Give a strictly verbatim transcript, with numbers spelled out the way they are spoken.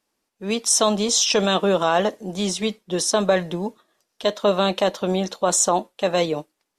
huit cent dix chemin Rural, dix-huit de Saint-Baldou, quatre-vingt-quatre mille trois cents Cavaillon